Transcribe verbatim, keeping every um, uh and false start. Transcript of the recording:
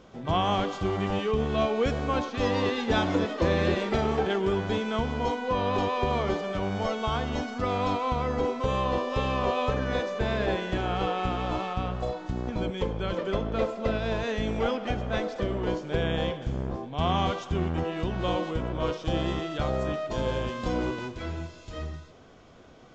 March to the Beulah with Moshiach Tzidkenu. There will be no more wars, no more lions roar. In the Mikdash built a flame, we'll give thanks to his name. March to the Beulah with Moshiach Tzidkenu.